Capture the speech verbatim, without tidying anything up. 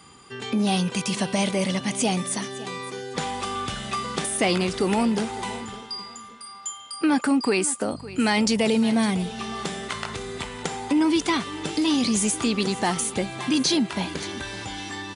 Niente ti fa perdere la pazienza. Sei nel tuo mondo? Ma con questo mangi dalle mie mani. Novità, le irresistibili paste di Gympet.